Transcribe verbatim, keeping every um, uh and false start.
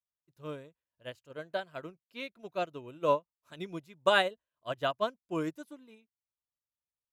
थंय रेस्टॉरंटांत हाडून केक मुखार दवरलो आनी म्हजी बायल अजापान पळयतच उरली.